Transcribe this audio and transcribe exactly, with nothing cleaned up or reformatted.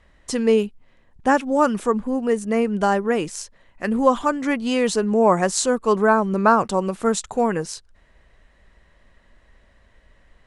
to me, that one from whom is named thy race, and who a hundred years and more has circled round the mount on the first cornice.